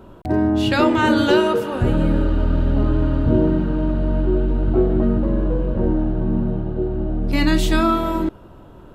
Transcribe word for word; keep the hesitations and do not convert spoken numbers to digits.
Show my love for you. Can I show